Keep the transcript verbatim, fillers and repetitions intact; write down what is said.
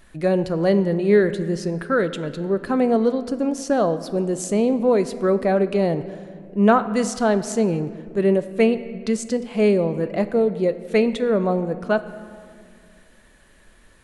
begun to lend an ear to this encouragement and were coming a little to themselves when the same voice broke out again, not this time singing, but in a faint, distant hail that echoed yet fainter among the cleft